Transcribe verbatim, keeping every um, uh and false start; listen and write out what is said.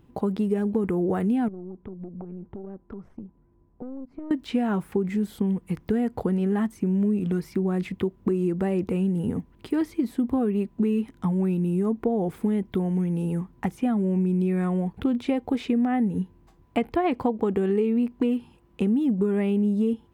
ẹ̀kọ́ gíga gbọ́dọ̀ wà ní àrọ́wọ́tó gbogbo ẹni tó bá tọ́ sí. Ohun tí ó jẹ́ àfojúsùn ètò ẹ̀kọ́ ni láti mú ìlọsíwájú tó péye bá ẹ̀dá ènìyàn, kí ó sì túbọ̀ rí i pé àwọn ènìyàn bọ̀wọ̀ fún ẹ̀tọ́ ọmọnìyàn àti àwọn òmìnira wọn tó jẹ́ kóṣeémáàní. Ètò ẹ̀kọ́ gbọ́dọ̀ lè rí i pé ẹ̀mí ìgbọ́ra ẹni yé,